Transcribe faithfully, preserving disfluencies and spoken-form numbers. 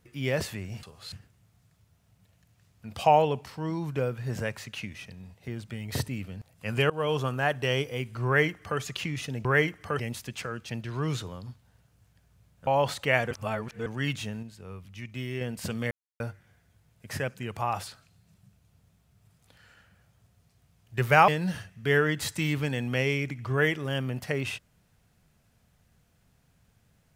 E S V. And Paul approved of his execution, his being Stephen. And there arose on that day a great persecution, a great persecution against the church in Jerusalem, all scattered by the regions of Judea and Samaria, except the apostles. Devout men buried Stephen and made great lamentation.